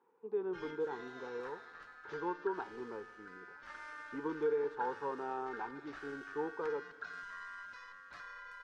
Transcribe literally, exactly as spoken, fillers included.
되는 분들 아닌가요? 그것도 맞는 말씀입니다. 이분들의 저서나 남기신 주옥과 같은